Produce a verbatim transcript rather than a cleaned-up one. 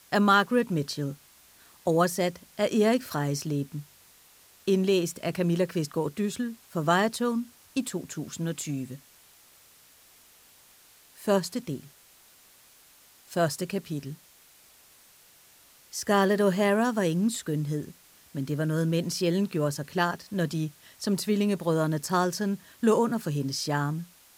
af Margaret Mitchell. Oversat af Erik Freiesleben. Indlæst af Camilla Qvistgaard Dyssel for Viatone i to tusind og tyve. Første del. Første kapitel. Scarlett O'Hara var ingen skønhed, men det var noget mænd sjældent gjorde sig klart, når de, som tvillingebrødrene Tarleton, lå under for hendes charme.